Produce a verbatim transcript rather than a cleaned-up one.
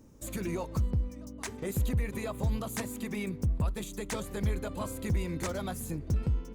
Skülü yok. Eski bir diyafonda ses gibiyim. Ateşte köz demirde pas gibiyim, göremezsin.